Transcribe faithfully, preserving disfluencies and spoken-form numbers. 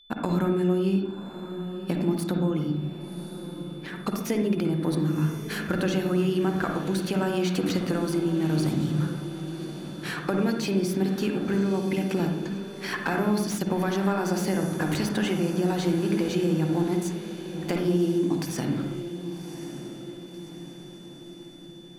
A ohromilo ji, jak moc to bolí. Otce nikdy nepoznala, protože ho její matka opustila ještě před Rosiným narozením. Od matčiny smrti uplynulo pět let a Rose se považovala za sirotka, přestože věděla, že někde žije Japonec, který je jejím otcem.